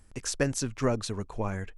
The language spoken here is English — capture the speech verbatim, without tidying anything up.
Expensive drugs are required.